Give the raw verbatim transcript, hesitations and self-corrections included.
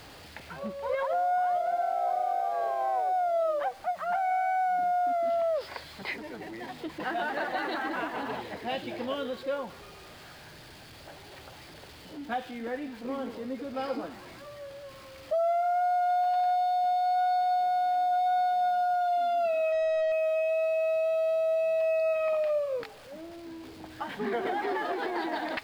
Patchy, come on, let's go. Patchy, you ready? Come on, give me a good loud one.